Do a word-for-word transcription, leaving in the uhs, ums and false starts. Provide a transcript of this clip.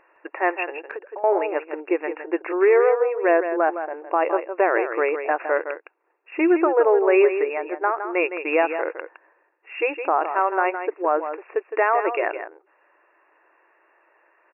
attention could only have been given to the drearily read lesson by a very great effort. She was a little lazy and did not make the effort. She thought how nice it was to sit down again.